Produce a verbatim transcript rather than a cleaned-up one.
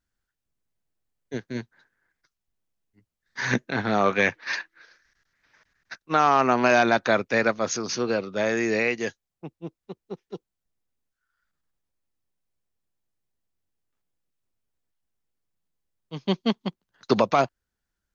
Ajá, ok. No, no me da la cartera para ser un sugar daddy de ella. Tu papá.